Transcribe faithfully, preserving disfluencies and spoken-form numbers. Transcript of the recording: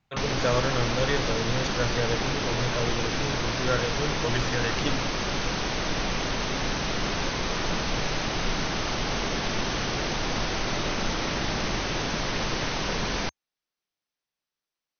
Ebakuntza horren ondorioz administrazioarekin, komunikabideekin, kulturarekin, poliziarekin.